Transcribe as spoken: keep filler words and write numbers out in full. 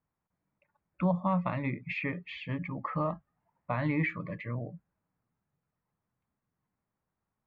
多花繁缕是石竹科繁缕属的植物。